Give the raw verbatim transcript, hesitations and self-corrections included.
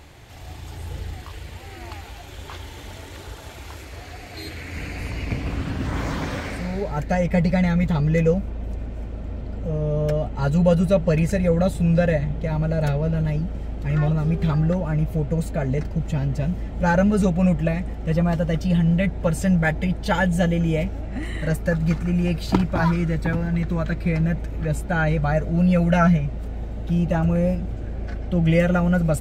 सो आता एका ठिकाणी आम्ही थांबलेलो. आजूबाजूचा परिसर एवढा सुंदर आहे की आम्हाला राहावलं नाही आणि म्हणून आम्ही थांबलो आणि फोटोज काढलेत खूप छान छान. प्रारंभ झोपून उठला आहे, त्याच्यामुळे आता त्याची हंड्रेड पर्सेंट बॅटरी चार्ज झालेली आहे. रस्त्यात घेतलेली एक शीप आहे ज्याच्याने तो आता खेळण्यात व्यस्त आहे. बाहेर ऊन एवढं आहे की त्यामुळे तो ग्लेअर लावूनच बस